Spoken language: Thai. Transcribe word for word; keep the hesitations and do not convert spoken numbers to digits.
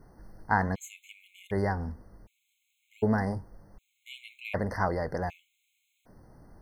อ่านหนังสือพิมพ์หรือยังรู้ไหมเป็นข่าวใหญ่ไปแล้ว